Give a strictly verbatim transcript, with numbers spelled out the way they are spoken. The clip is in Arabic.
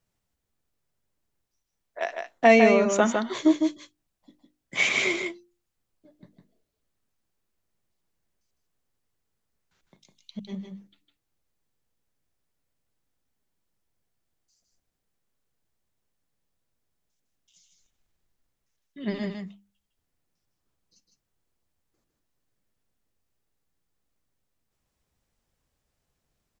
ايوه ايوه صح. صح. مم.